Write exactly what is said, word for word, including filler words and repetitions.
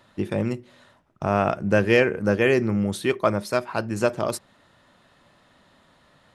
دي فاهمني. آه ده غير ده غير ان الموسيقى نفسها في حد ذاتها اصلا